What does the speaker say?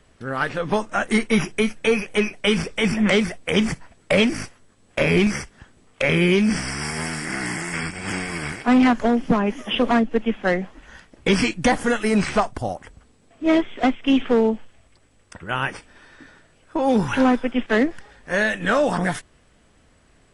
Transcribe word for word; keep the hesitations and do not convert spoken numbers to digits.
Right, well, uh, is, is, is, is, is, is, is, is, is, is, is... I have all flights. Shall I put it first? Is it definitely in Stockport? Yes, S K four. Right. Oh. Shall I put it first? Uh, no, I'm gonna...